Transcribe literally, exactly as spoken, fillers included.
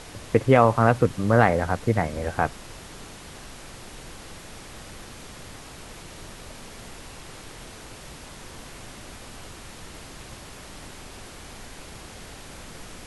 ไปเที่ยวครั้งล่าสุดเมื่อไหร่นะครับที่ไหนนะครับ